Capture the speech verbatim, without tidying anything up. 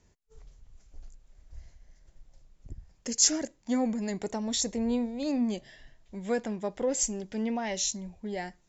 ты черт ебаный потому что ты не винни в этом вопросе не понимаешь нихуя